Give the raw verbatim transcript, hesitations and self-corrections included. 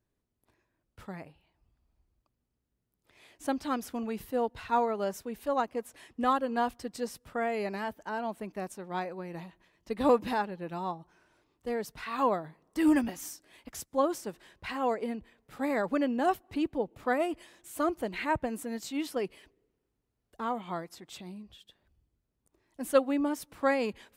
Pray. Sometimes when we feel powerless, we feel like it's not enough to just pray, and I, th- I don't think that's the right way to, to go about it at all. There is power, dunamis, explosive power in prayer. When enough people pray, something happens, and it's usually our hearts are changed. And so we must pray